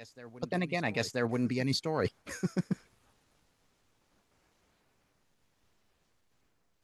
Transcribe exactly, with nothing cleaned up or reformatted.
But then again, I guess there wouldn't be any story.